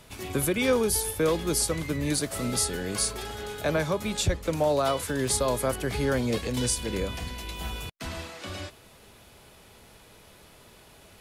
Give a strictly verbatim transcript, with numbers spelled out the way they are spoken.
The video is filled with some of the music from the series, and I hope you check them all out for yourself after hearing it in this video.